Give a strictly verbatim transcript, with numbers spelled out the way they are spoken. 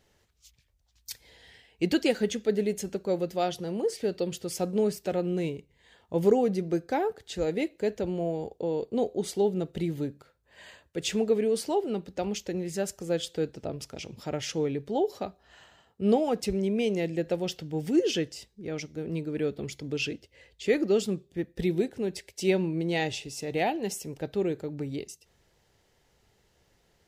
И тут я хочу поделиться такой вот важной мыслью о том, что с одной стороны, вроде бы как человек к этому, ну, условно привык. Почему говорю условно? Потому что нельзя сказать, что это там, скажем, хорошо или плохо, но, тем не менее, для того, чтобы выжить, я уже не говорю о том, чтобы жить, человек должен привыкнуть к тем меняющимся реальностям, которые как бы есть.